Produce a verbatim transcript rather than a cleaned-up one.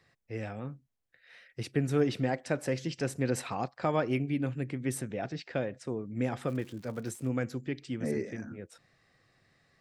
Ja. Ich bin so ich merke tatsächlich, dass mir das Hardcover irgendwie noch eine gewisse Wertigkeit so mehr vermittelt, aber das ist nur mein subjektives Ja. Empfinden jetzt.